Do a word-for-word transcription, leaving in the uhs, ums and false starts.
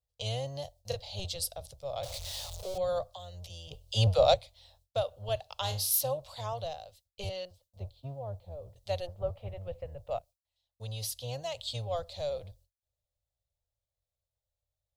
in the pages of the book or on the ebook. But what I'm so proud of is the Q R code that is located within the book. When you scan that Q R code,